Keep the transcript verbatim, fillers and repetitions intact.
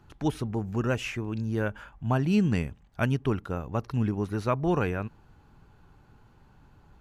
способов выращивания малины, а не только воткнули возле забора и